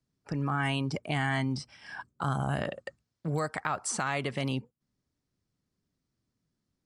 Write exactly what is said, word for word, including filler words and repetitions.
open mind and uh, work outside of any